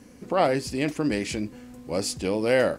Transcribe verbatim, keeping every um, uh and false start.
Surprise, the information was still there.